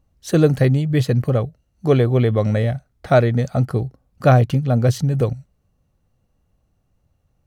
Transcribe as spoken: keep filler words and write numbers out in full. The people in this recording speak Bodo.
सोलोंथायनि बेसेनफोराव गले-गले बांनाया थारैनो आंखौ गाहायथिं लांगासिनो दं।